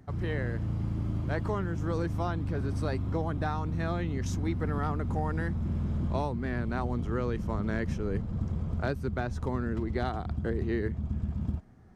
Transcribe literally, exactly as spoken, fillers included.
Up here, that corner is really fun because it's like going downhill and you're sweeping around a corner. Oh man, that one's really fun actually. That's the best corner we got right here.